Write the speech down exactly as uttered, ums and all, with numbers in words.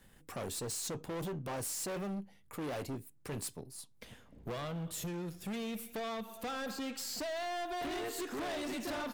process supported by seven creative principles. One, two, three, four, five, six, seven. It's a crazy top